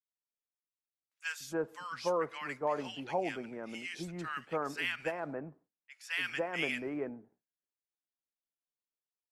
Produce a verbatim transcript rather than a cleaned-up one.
this, this verse, verse regarding, regarding beholding him. And he used, he used the term examine, examine, examine me, and